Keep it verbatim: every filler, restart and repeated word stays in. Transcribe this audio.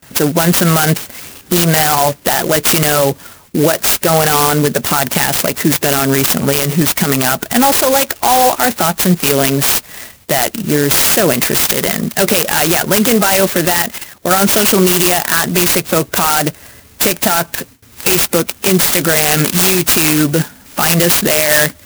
It's a once-a-month email that lets you know what's going on with the podcast, like who's been on recently and who's coming up, and also like all our thoughts and feelings that you're so interested in. Okay, uh, yeah, link in bio for that. We're on social media at Basic Folk Pod, TikTok, Facebook, Instagram, YouTube. Find us there.